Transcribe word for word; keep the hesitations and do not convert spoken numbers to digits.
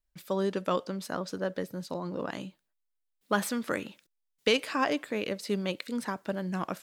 fully devote themselves to their business along the way. Lesson three. Big-hearted creatives who make things happen are not